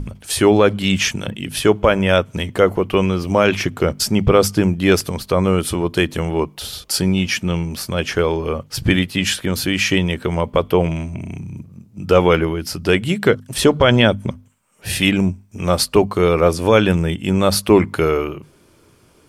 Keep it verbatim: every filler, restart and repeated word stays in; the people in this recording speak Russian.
все логично, и все понятно, и как вот он из мальчика с непростым детством становится вот этим вот циничным сначала спиритическим священником, а потом доваливается до гика, все понятно. Фильм настолько разваленный и настолько